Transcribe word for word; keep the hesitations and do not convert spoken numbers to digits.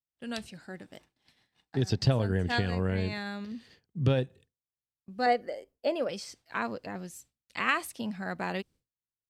don't know if you heard of it. It's um, a Telegram, it's channel, Telegram. Right? But, but anyways, I, w- I was asking her about it.